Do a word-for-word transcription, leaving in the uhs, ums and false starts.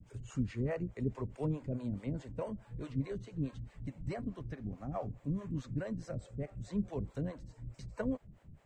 sugere, ele propõe encaminhamentos. Então, eu diria o seguinte, que dentro do tribunal, um dos grandes aspectos importantes estão